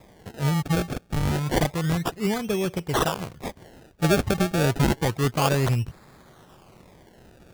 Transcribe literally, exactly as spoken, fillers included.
and um, supplements, and they work at the shop. So this particular table drew bothering